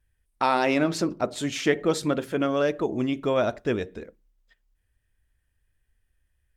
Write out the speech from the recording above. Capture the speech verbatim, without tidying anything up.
A jenom jsem, a což jako jsme definovali jako únikové aktivity.